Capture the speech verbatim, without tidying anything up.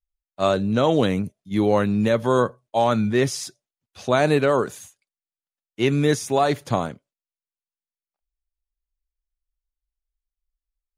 uh, knowing you are never on this planet Earth in this lifetime